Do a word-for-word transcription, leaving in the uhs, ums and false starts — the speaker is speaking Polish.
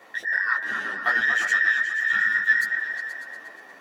Ale jeszcze